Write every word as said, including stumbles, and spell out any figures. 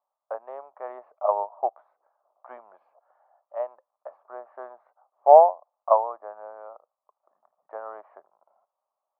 A name carries our hopes, dreams, and aspirations for our gener- generation.